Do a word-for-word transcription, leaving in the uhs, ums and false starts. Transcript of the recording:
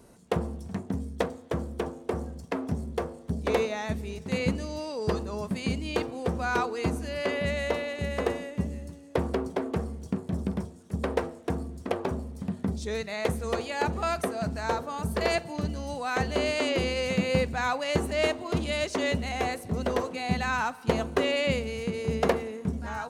Et invitez-nous, nous finis pour pas jeunesse au Yapok sont avancés pour nous aller. Pas ouais, pour y jeunesse, pour nous gagner la fierté. Pas